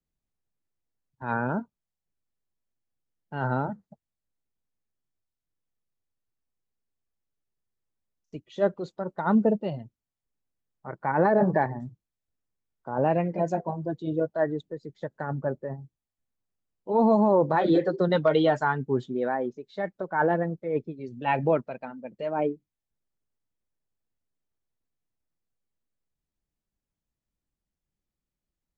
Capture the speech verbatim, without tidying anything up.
हाँ हाँ हाँ। शिक्षक उस पर काम करते हैं और काला रंग का है। काला रंग का ऐसा कौन सा चीज होता है जिसपे शिक्षक काम करते हैं? ओहो हो भाई, ये तो तूने बड़ी आसान पूछ ली भाई। शिक्षक तो काला रंग पे एक ही चीज, ब्लैक बोर्ड पर काम करते हैं भाई।